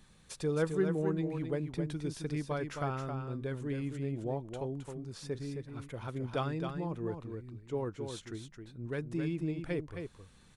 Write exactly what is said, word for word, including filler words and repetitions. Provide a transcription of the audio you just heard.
Still every morning he went into the city by tram, and every evening walked home from the city after having dined moderately in George's Street and read the evening paper.